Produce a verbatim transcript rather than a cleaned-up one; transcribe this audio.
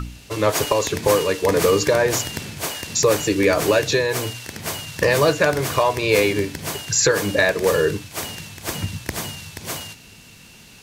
enough to false report like one of those guys. So let's see, we got Legend, and let's have him call me a certain bad word.